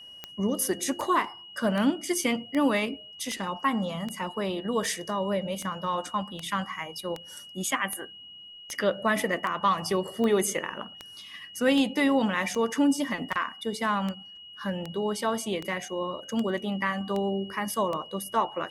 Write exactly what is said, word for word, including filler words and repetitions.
如此之快，可能之前认为至少要半年才会落实到位，没想到川普一上台就一下子这个关税的大棒就忽悠起来了。所以对于我们来说冲击很大，就像很多消息也在说中国的订单都 cancel 了，都 stop 了，